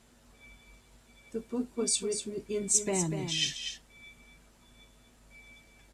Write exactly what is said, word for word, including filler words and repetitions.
The book was written in Spanish.